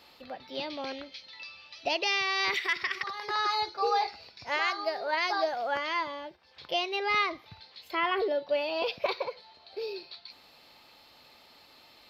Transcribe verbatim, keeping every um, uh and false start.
Buat diamond. Dadah. Mana aku? Agak agak wag. Kene lah. Salah lo kowe.